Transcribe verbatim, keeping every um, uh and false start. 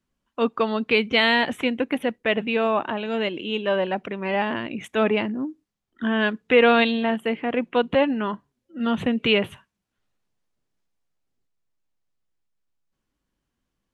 O como que ya siento que se perdió algo del hilo de la primera historia, ¿no? Ah, pero en las de Harry Potter no, no sentí eso.